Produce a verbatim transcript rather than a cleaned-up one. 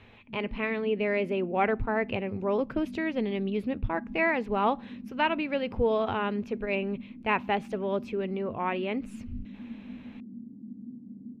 And apparently there is a water park and roller coasters and an amusement park there as well. So that'll be really cool um, to bring that festival to a new audience.